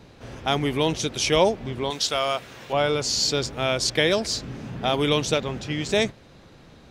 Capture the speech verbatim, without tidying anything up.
And we've launched at the show. We've launched our wireless uh, scales. Uh, we launched that on Tuesday.